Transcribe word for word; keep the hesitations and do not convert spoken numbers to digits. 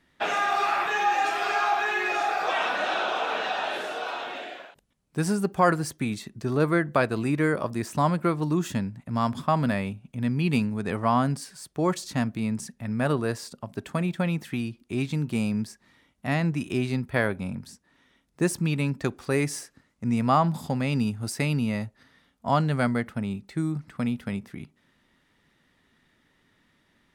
This is the part of the speech delivered by the leader of the Islamic Revolution, Imam Khamenei, in a meeting with Iran's sports champions and medalists of the twenty twenty-three Asian Games and the Asian Paragames. This meeting took place in the Imam Khomeini Hosseinieh on November twenty-second, twenty twenty-three.